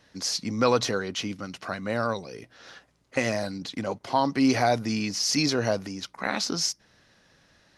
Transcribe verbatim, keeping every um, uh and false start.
military achievement primarily. And, you know, Pompey had these, Caesar had these, Crassus